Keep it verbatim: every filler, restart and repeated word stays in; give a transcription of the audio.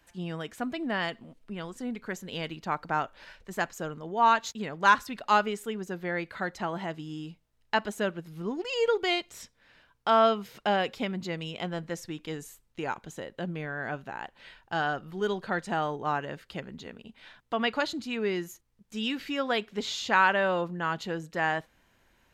You know, like something that, you know, listening to Chris and Andy talk about this episode on The Watch, you know, last week obviously was a very cartel heavy episode with a little bit of uh, Kim and Jimmy. And then this week is the opposite, a mirror of that. Uh, little cartel, a lot of Kim and Jimmy. But my question to you is, do you feel like the shadow of Nacho's death